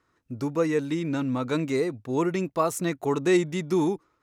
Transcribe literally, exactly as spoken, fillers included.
ದುಬೈಯಲ್ಲಿ ನನ್ ಮಗಂಗೆ ಬೋರ್ಡಿಂಗ್ ಪಾಸ್ನೇ ಕೊಡ್ದೇ ಇದ್ದಿದ್ದು